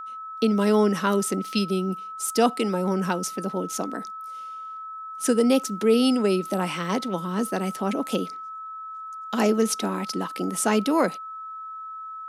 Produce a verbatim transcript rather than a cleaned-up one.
in my own house and feeling stuck in my own house for the whole summer. So the next brainwave that I had was that I thought, okay, I will start locking the side door.